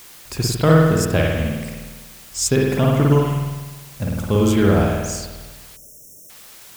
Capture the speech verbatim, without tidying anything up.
To start this technique, sit comfortably and close your eyes.